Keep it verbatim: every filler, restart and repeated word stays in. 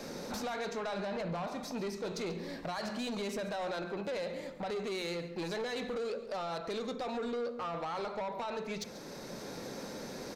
అసలాగే చూడాలి కానీ గాసిప్స్ని తీసుకొచ్చి రాజకీయం చేసేద్దామని అనుకుంటే మరి ఇది నిజంగా ఇప్పుడు తెలుగు తమ్ముళ్ళు వాళ్ళ కోపాన్ని తీర్చు